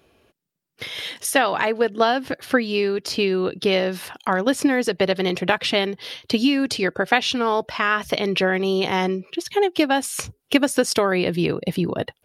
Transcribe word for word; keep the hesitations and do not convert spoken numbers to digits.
So I would love for you to give our listeners a bit of an introduction to you, to your professional path and journey, and just kind of give us give us the story of you, if you would.